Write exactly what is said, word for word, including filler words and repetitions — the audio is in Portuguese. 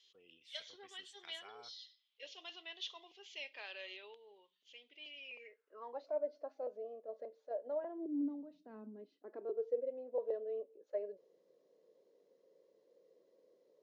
Eles eu sou mais ou menos... Eu sou mais ou menos como você, cara. Eu sempre... Eu não gostava de estar sozinha, então sempre... Não era não gostar, mas acabava sempre me envolvendo em... Saindo